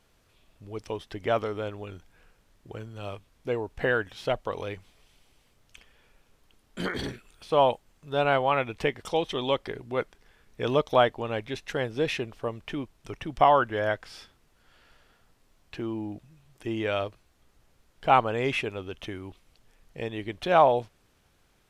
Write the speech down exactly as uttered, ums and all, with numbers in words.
with those together than when when uh, they were paired separately. So then I wanted to take a closer look at what it looked like when I just transitioned from two the two power jacks to the uh, combination of the two, and you can tell